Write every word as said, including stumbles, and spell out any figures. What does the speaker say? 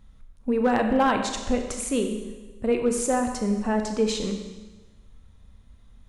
We were obliged to put to sea, but it was certain per tradition.